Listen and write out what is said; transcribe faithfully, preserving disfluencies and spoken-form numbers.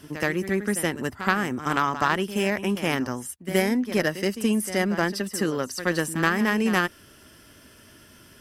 thirty-three percent with Prime on all body care and candles. Then get a fifteen stem bunch of tulips for just nine ninety-nine.